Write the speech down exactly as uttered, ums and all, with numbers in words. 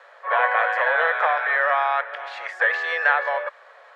Back, I told her call me Rocky. She say she not gon'